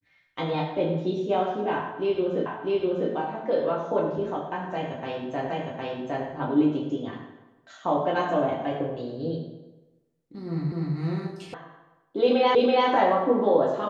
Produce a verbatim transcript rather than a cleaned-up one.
อันเนี้ยเป็นที่เที่ยวที่แบบรีรู้สึกรีรู้สึกว่าถ้าเกิดว่าคนที่เขาตั้งใจจะไปจันทบุรีจริงๆอ่ะเขาก็น่าจะแวะไปตรงนี้อืมอืมรีไม่ได้รีไม่แน่ใจว่าคุณโบชอบ